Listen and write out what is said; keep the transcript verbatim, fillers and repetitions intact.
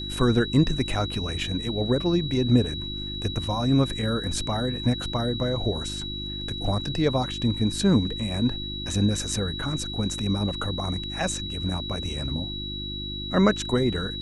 further into the calculation, it will readily be admitted that the volume of air inspired and expired by a horse, the quantity of oxygen consumed, and, as a necessary consequence, the amount of carbonic acid given out by the animal, are much greater